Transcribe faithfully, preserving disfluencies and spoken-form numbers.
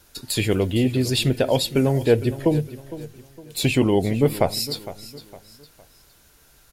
Psychologie, die sich mit der Ausbildung der Diplompsychologen befasst.